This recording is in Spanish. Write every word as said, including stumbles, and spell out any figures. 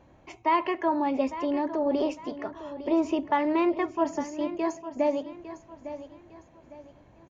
Destaca como el destino turístico, principalmente por sus sitios dedicados a la naturaleza.